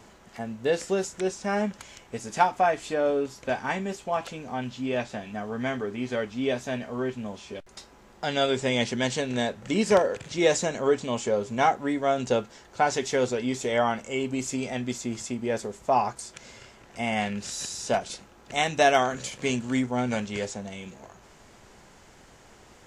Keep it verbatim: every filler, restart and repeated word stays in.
And this list this time is the top five shows that I miss watching on G S N. Now remember, these are G S N original shows. Another thing I should mention, that these are G S N original shows, not reruns of classic shows that used to air on A B C, N B C, C B S, or Fox, and such. And that aren't being rerun on G S N anymore.